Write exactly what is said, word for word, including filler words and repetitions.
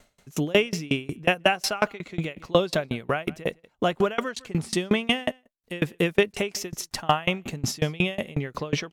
it's lazy, that, that socket could get closed on you, right? It, like whatever's consuming it, if if it takes its time consuming it in your closure